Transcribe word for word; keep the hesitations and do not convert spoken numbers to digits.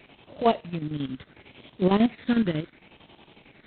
what you need. Last Sunday,